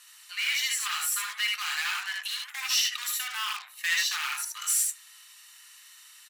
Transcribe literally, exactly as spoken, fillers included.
legislação declarada inconstitucional, fecha aspas.